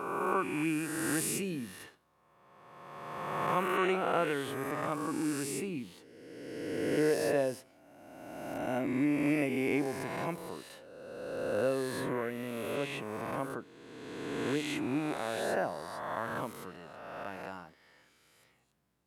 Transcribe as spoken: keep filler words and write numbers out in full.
we received. Comforting others with the comfort we received. Here it says, um, we may be able to comfort those who are in affliction with comfort which we ourselves are comforted by God.